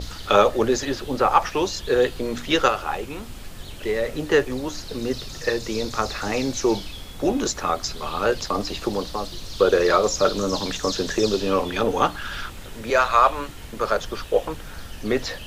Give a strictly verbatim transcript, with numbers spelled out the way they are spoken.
Äh, und es ist unser Abschluss äh, im Viererreigen der Interviews mit äh, den Parteien zur Bundestagswahl zwanzig fünfundzwanzig. Bei der Jahreszeit immer noch mich konzentrieren, wir sind ja noch im Januar. Wir haben bereits gesprochen mit